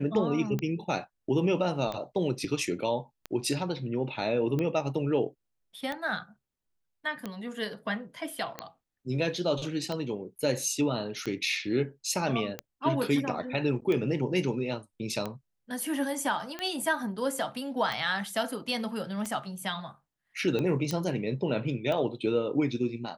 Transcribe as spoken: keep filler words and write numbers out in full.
能冻了一盒哦，冰块，我都没有办法冻了几盒雪糕，我其他的什么牛排我都没有办法冻肉。天呐，那可能就是环太小了。你应该知道，就是像那种在洗碗水池下哦，面，就啊，是可以我知道，打开那种柜门那种那种那样子冰箱。那确实很小，因为你像很多小宾馆呀、小酒店都会有那种小冰箱嘛。是的，那种冰箱在里面冻两瓶饮料，我都觉得位置都已经满